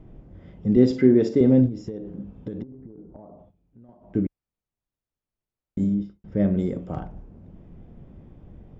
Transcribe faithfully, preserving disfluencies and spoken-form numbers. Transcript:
In this previous statement, he said the dispute ought not to be the family apart.